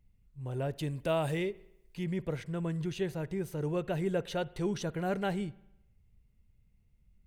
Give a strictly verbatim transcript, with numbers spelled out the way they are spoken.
मला चिंता आहे की मी प्रश्नमंजुषेसाठी सर्व काही लक्षात ठेवू शकणार नाही.